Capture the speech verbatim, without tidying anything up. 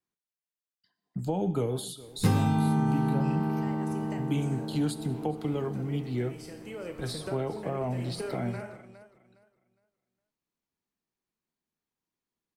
Vogel's songs began being used in popular media as well around this time.